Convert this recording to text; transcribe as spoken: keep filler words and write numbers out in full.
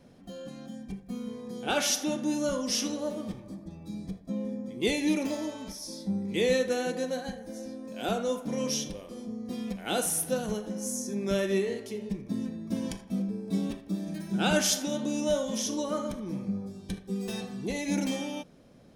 А что было, ушло, не вернуть, не догнать. Оно в прошлом осталось навеки. А что было, ушло, не вернуть.